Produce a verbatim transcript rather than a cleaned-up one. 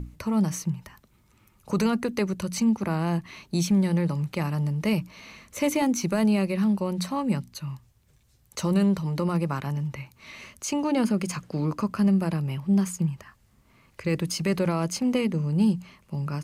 털어놨습니다. 고등학교 때부터 친구라 이십 년을 넘게 알았는데 세세한 집안 이야기를 한 건 처음이었죠. 저는 덤덤하게 말하는데 친구 녀석이 자꾸 울컥하는 바람에 혼났습니다. 그래도 집에 돌아와 침대에 누우니 뭔가